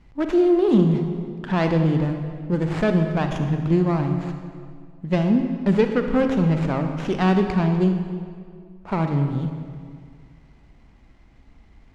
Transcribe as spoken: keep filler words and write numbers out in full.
"What do you mean?" cried Anita, with a sudden flash in her blue eyes. Then, as if reproaching herself, she added kindly, "Pardon me."